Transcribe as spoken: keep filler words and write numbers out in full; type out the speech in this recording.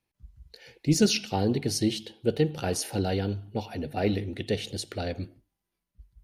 Dieses strahlende Gesicht wird den Preisverleihern noch eine Weile im Gedächtnis bleiben.